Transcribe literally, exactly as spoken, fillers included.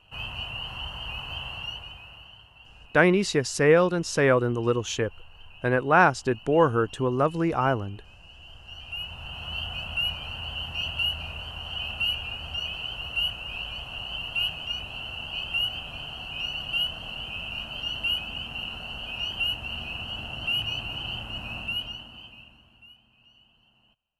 Dionysia sailed and sailed in the little ship, and at last it bore her to a lovely island.